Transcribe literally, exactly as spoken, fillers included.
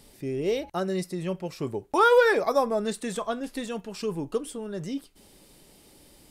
fait un anesthésiant pour chevaux. Ouais, ouais. Ah non, mais anesthésiant, anesthésiant pour chevaux, comme son nom l'indique.